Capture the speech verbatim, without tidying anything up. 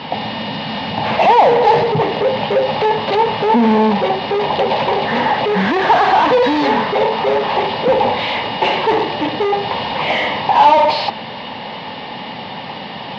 Ouch.